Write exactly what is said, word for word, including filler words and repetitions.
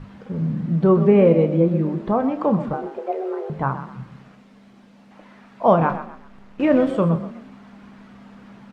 um, dovere di aiuto nei confronti dell'umanità. Ora, io non sono